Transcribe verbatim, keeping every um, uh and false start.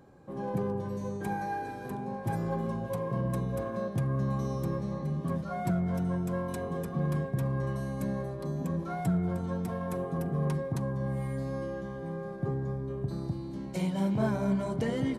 E la mano del